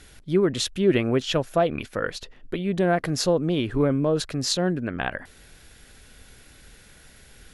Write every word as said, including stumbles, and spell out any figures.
You are disputing which shall fight me first, but you do not consult me who am most concerned in the matter.